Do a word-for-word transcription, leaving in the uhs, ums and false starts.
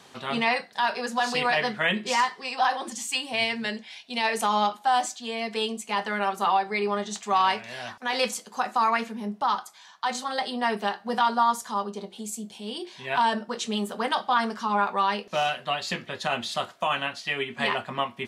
You know, uh, it was when see we were at the Prince. yeah. We, I wanted to see him, and you know, it was our first year being together, and I was like, oh, I really want to just drive. Yeah, yeah. And I lived quite far away from him, but I just want to let you know that with our last car, we did a P C P, yeah. um, which means that we're not buying the car outright. But like simpler terms, it's like a finance deal. You pay yeah. like a monthly